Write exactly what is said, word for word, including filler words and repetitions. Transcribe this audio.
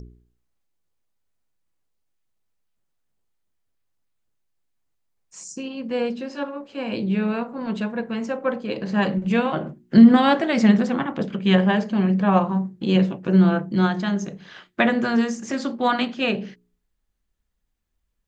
Sí, de hecho es algo que yo veo con mucha frecuencia porque, o sea, yo no veo televisión entre semana, pues porque ya sabes que uno el trabajo y eso, pues no da, no da chance. Pero entonces se supone que